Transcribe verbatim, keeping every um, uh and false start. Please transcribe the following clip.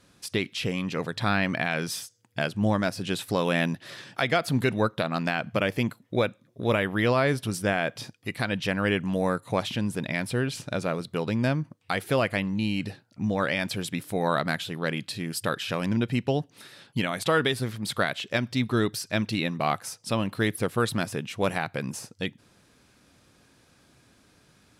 state change over time as as more messages flow in. I got some good work done on that, but I think what what I realized was that it kind of generated more questions than answers as I was building them. I feel like I need more answers before I'm actually ready to start showing them to people. You know, I started basically from scratch. Empty groups, empty inbox. Someone creates their first message. What happens? Like,